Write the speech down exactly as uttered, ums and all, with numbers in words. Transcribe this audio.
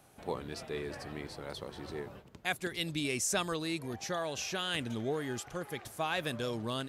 important this day is to me, so that's why she's here. After N B A Summer League, where Charles shined in the Warriors' perfect five and oh run